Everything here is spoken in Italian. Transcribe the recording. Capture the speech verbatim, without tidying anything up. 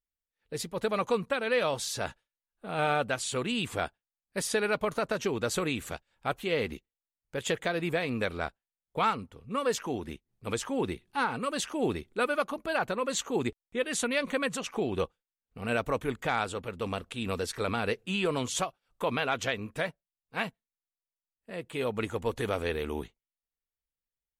Le si potevano contare le ossa. Ah, da Sorifa! E se l'era portata giù da Sorifa, a piedi, per cercare di venderla. Quanto? Nove scudi. Nove scudi? Ah, nove scudi. L'aveva comprata nove scudi e adesso neanche mezzo scudo. Non era proprio il caso per Don Marchino d'esclamare «Io non so com'è la gente», eh? E che obbligo poteva avere lui?